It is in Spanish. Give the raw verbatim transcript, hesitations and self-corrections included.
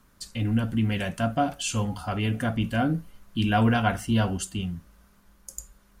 En una primera etapa son Javier Capitán y Laura García Agustín.